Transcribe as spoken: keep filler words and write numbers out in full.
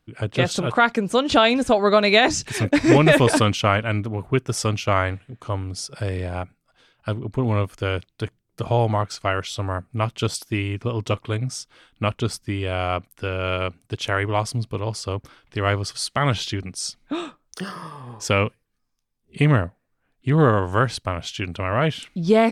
I just, get some I, cracking sunshine is what we're going to get. Some wonderful sunshine, and with the sunshine comes a, uh, I put one of the, the the hallmarks of Irish summer, not just the little ducklings, not just the uh, the the cherry blossoms, but also the arrivals of Spanish students. So, Emer, you were a reverse Spanish student, am I right? Yes,